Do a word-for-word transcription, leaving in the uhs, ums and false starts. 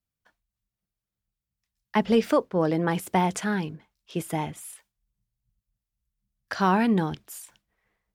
I play football in my spare time, he says. Cara nods.